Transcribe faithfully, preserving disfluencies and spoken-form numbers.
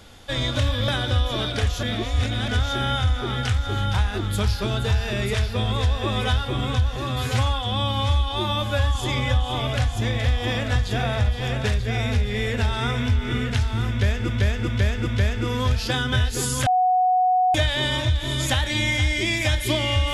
حتی شده یه بارم خواب زیارت نجف ببینم بنو بنو بنو بنوشم از